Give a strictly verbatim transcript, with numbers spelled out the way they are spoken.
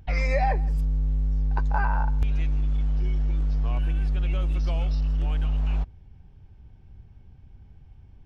Yes! He didn't do boot. I think he's going to go for goal. Why not?